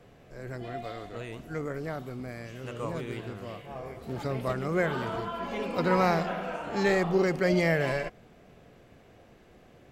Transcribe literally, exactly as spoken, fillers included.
Lo vergnato me, nous sommes pas en Auvergne. Autrement, les bourrées plénières.